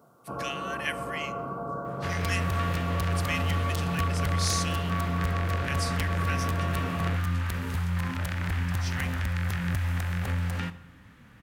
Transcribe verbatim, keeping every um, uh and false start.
God, every human that's made in your image and likeness, every soul that's here present. Strength.